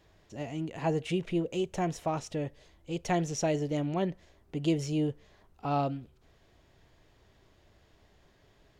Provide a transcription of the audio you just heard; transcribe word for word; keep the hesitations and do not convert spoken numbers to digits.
and has a G P U eight times faster, eight times the size of the M one, but gives you um,